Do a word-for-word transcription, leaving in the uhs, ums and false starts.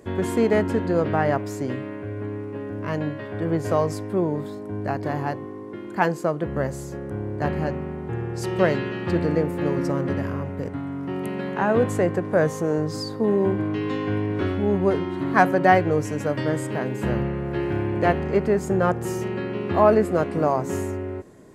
Proceeded to do a biopsy, and the results proved that I had cancer of the breast that had spread to the lymph nodes under the armpit. I would say to persons who, who would have a diagnosis of breast cancer that it is not, all is not lost.